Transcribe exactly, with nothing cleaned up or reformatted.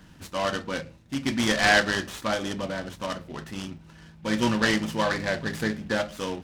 starter, but he could be an average, slightly above average starter for a team. But he's on the Ravens, who already have great safety depth, so